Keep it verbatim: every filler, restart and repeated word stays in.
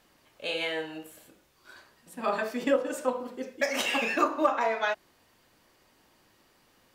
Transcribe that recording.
And that's how I feel this whole video. Why am I?